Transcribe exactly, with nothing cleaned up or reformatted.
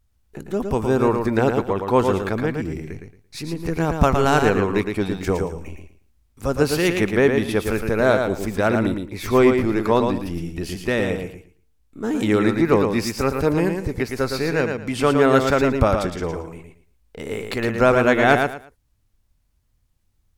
Dopo aver ordinato qualcosa al cameriere, si metterà a parlare all'orecchio di Johnny. Va da sé che Baby si affretterà a confidarmi i suoi più reconditi desideri. Ma io le dirò distrattamente che stasera bisogna lasciare in pace Johnny e che le brave ragazze